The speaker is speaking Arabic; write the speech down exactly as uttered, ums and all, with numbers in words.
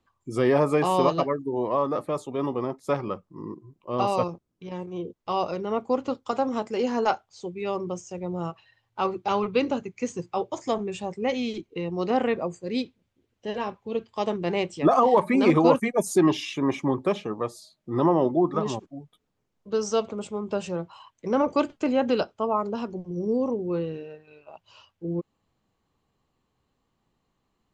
زيها زي اه السباحة لا. برضو، اه لا فيها صبيان وبنات سهلة. م- اه سهلة. اه يعني اه انما كرة القدم هتلاقيها لا صبيان بس يا جماعة، او او البنت هتتكسف، او اصلا مش هتلاقي مدرب او فريق تلعب كرة قدم بنات يعني. لا هو انما فيه هو كرة فيه بس مش مش منتشر، بس انما موجود، لا مش موجود. بالظبط مش منتشرة. انما كرة اليد لا طبعا لها جمهور و...